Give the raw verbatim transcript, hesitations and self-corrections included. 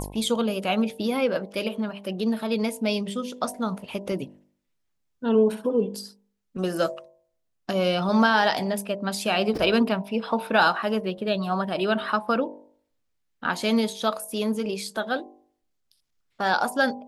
في شغل هيتعمل فيها، يبقى بالتالي احنا محتاجين نخلي الناس ما يمشوش اصلا في الحتة دي. المفروض. بالظبط. آه، هما لا، الناس كانت ماشية عادي، وتقريبا كان في حفرة او حاجة زي كده، يعني هما تقريبا حفروا عشان الشخص ينزل يشتغل. فاصلا